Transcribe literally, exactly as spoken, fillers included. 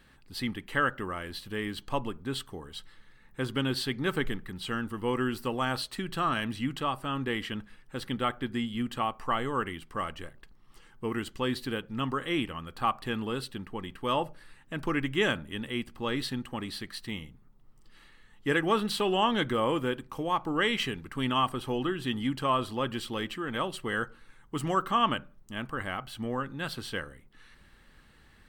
that seem to characterize today's public discourse, has been a significant concern for voters the last two times Utah Foundation has conducted the Utah Priorities Project. Voters placed it at number eight on the top ten list in twenty twelve and put it again in eighth place in twenty sixteen. Yet it wasn't so long ago that cooperation between office holders in Utah's legislature and elsewhere was more common and perhaps more necessary.